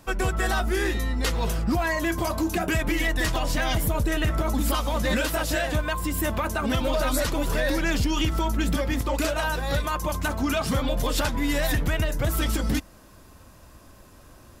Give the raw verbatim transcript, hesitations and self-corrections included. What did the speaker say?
de la vie. Loin est l'époque où câble et billets étaient enchères. Santé l'époque où ça vendait le sachet. Dieu merci ces bâtards ne m'ont jamais compris. Tous les jours il faut plus de bifton que là. Peu m'importe la couleur, je veux mon prochain billet. Si le bénéfice c'est que ce